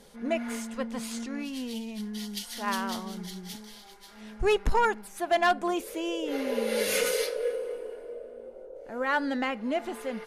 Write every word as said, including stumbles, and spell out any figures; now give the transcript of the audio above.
mixed with the stream sound. Reports of an ugly scene around the magnificent